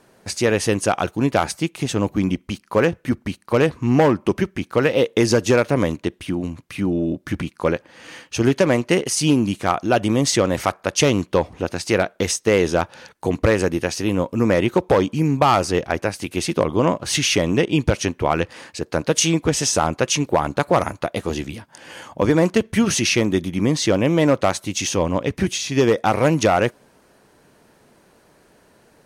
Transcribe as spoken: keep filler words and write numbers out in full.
tastiere senza alcuni tasti, che sono quindi piccole, più piccole, molto più piccole e esageratamente più, più, più piccole. Solitamente si indica la dimensione fatta cento, la tastiera estesa compresa di tastierino numerico, poi in base ai tasti che si tolgono si scende in percentuale settantacinque, sessanta, cinquanta, quaranta e così via. Ovviamente più si scende di dimensione meno tasti ci sono e più ci si deve arrangiare